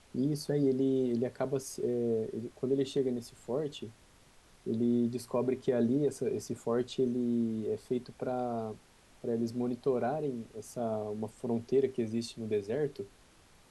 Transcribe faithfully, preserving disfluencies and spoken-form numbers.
Isso aí, ele, ele acaba, se- é, ele- quando ele chega nesse forte, ele descobre que ali, essa, esse forte, ele é feito para para eles monitorarem essa, uma fronteira que existe no deserto,